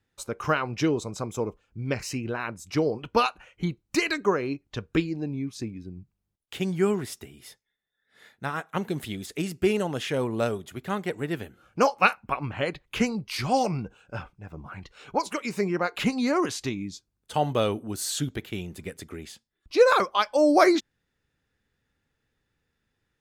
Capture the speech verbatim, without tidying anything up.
the crown jewels on some sort of messy lad's jaunt, but he did agree to be in the new season. King Eurystheus? Now, I'm confused. He's been on the show loads. We can't get rid of him. Not that bumhead. King John. Oh, never mind. What's got you thinking about King Eurystheus? Tombo was super keen to get to Greece. Do you know, I always